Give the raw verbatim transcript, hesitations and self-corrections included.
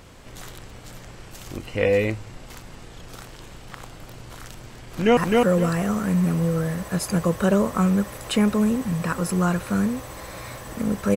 Okay. No, no. For a while, and then we were a snuggle puddle on the trampoline, and that was a lot of fun. And we played.